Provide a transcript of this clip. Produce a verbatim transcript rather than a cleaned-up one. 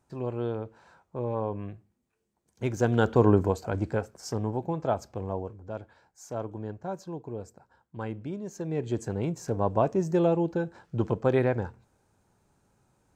uh, examinatorului vostru, adică să nu vă contrați până la urmă, dar să argumentați lucrul ăsta. Mai bine să mergeți înainte, să vă abateți de la rută, după părerea mea.